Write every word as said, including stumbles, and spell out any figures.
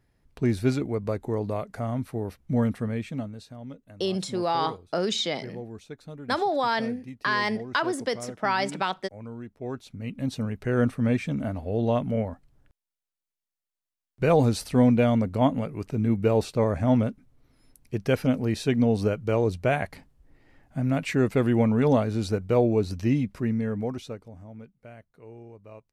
Please visit webbikeworld dot com for more information on this helmet and into our ocean. Over six hundred Number one, and I was a bit surprised reviews, about the owner reports, maintenance and repair information, and a whole lot more. Bell has thrown down the gauntlet with the new Bell Star helmet. It definitely signals that Bell is back. I'm not sure if everyone realizes that Bell was the premier motorcycle helmet back, oh, about